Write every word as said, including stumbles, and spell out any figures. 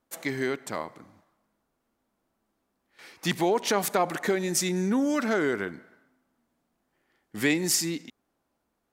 gehört haben. Die Botschaft aber können sie nur hören, wenn sie